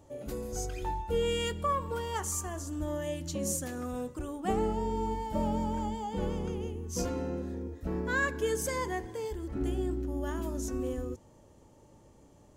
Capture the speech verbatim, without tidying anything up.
E como essas noites são cruéis, ah, quisera ter o tempo aos meus